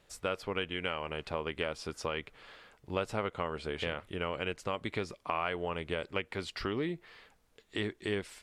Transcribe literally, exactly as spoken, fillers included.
that's what I do now. And I tell the guests, it's like, let's have a conversation, yeah. you know, and it's not because I want to get like, because truly, if, if